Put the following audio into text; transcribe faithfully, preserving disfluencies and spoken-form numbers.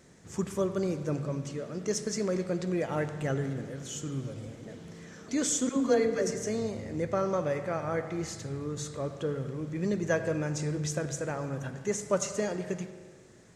Footfall पनि एकदम कम थियो। अनि त्यसपछि मैले कन्टेम्पोरेरी आर्ट ग्यालरी भनेर सुरु गरेँ होइन। त्यो सुरु गरेपछि चाहिँ नेपालमा भएका आर्टिस्टहरू, स्कल्प्टरहरू, विभिन्न विधाका मान्छेहरू बिस्तारै बिस्तारै आउन थाले। त्यसपछि चाहिँ अलिकति